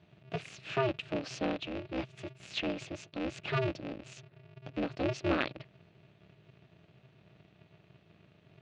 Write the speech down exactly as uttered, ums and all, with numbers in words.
This frightful surgery left its traces on his countenance, but not on his mind.